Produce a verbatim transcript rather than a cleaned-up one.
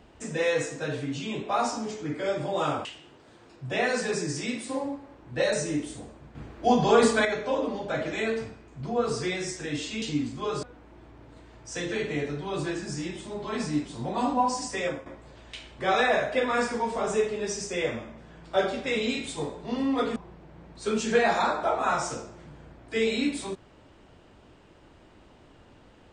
dez que está dividindo, passa multiplicando, vamos lá. dez vezes y, dez y. O dois pega todo mundo que está aqui dentro, duas vezes três x, duas, cento e oitenta, duas vezes y, dois y. Vamos arrumar o sistema. Galera, o que mais que eu vou fazer aqui nesse sistema? Aqui tem y, um aqui. Se eu não tiver errado, tá massa. Tem y.